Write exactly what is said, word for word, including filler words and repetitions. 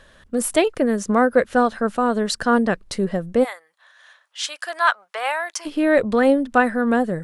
Mistaken as Margaret felt her father's conduct to have been, she could not bear to hear it blamed by her mother.